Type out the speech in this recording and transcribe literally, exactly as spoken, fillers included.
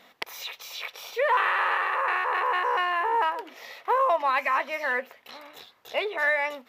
Oh my gosh, it hurts. It's hurting.